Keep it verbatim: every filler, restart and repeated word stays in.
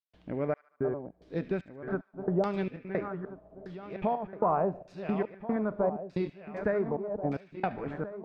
Well, it just, they're young and tall spies, you're young in the face, stable and established.